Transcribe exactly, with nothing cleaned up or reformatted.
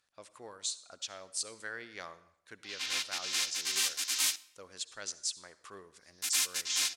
Of course, a child so very young could be of no value as a leader, though his presence might prove an inspiration.